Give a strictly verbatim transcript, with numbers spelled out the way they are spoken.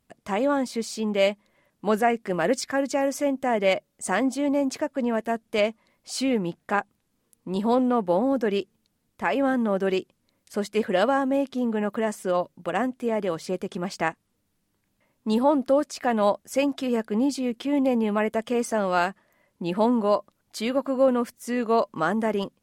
台湾出身で、モザイクマルチカルチャルセンターでさんじゅうねん近くにわたって週みっか、日本の盆踊り、台湾の踊り、そしてフラワーメイキングのクラスをボランティアで教えてきました。日本統治下のせんきゅうひゃくにじゅうきゅうねんに生まれた K さんは、日本語、中国語の普通語、マンダリン、